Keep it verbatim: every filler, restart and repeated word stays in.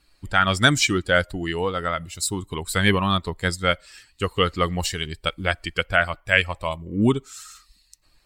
után az nem sült el túl jól, legalábbis a szurkolók szemében, onnantól kezdve gyakorlatilag Moséré lett itt a tejhatalmú úr.